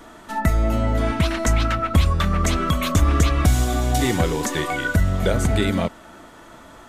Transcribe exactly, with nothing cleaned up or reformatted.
gamerlos punkt de, das Gamer